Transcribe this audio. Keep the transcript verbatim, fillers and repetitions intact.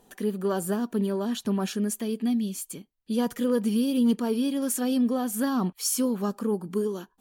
Открыв глаза, поняла, что машина стоит на месте. Я открыла дверь и не поверила своим глазам. Все вокруг было